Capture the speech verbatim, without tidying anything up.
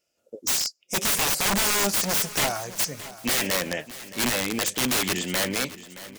Εκεί στα στούντιο στην Εθνικά, έτσι. Ναι, ναι, ναι. Είναι, είναι στούντιο γυρισμένη.